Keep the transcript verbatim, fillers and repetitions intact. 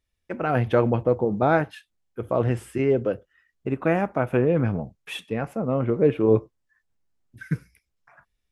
É bravo, a gente joga Mortal Kombat, eu falo, receba. Ele, qual é, rapaz? Eu falei, "Ei, meu irmão, psh, tem essa não, jogo é jogo."